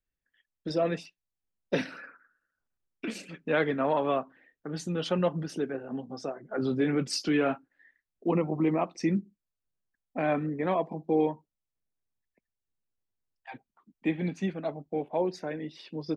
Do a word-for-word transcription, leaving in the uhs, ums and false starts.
Bist auch nicht. Ja, genau, aber da bist du schon noch ein bisschen besser, muss man sagen. Also den würdest du ja ohne Probleme abziehen. Ähm, genau, apropos, ja, definitiv und apropos faul sein, ich muss